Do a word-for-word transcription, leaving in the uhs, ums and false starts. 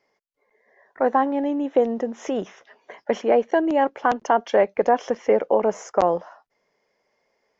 Roedd angen i ni fynd yn syth, felly aethon ni â'r plant adref gyda'r llythyr o'r ysgol.